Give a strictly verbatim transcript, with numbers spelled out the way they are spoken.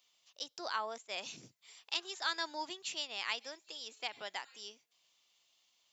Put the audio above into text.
eh two hours eh and he's on a moving train eh I don't think it's that productive